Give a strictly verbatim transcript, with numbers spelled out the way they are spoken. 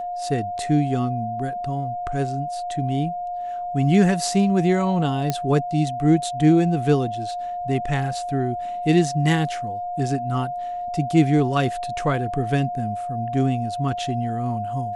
said two young Breton peasants to me. "When you have seen with your own eyes what these brutes do in the villages they pass through, it is natural, is it not, to give your life to try to prevent them from doing as much in your own home?"